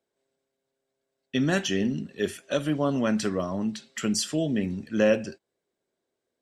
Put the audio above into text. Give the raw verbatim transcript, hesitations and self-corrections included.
Imagine if everyone went around transforming lead